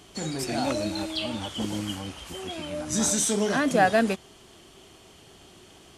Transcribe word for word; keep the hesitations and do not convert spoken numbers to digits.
anti agambe